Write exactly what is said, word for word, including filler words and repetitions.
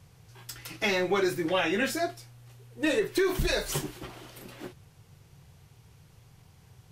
And what is the y-intercept? Negative two fifths